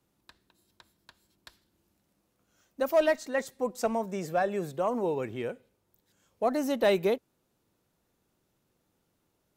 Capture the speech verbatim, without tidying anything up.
Therefore, let us let us put some of these values down over here. What is it I get?